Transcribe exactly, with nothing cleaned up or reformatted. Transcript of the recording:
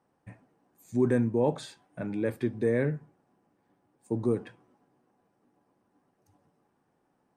wooden box and left it there for good.